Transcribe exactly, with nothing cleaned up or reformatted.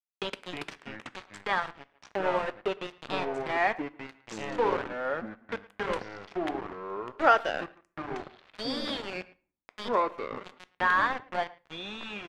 Down for giving answer. Spoon. Brother. Dear. Brother. God was dear.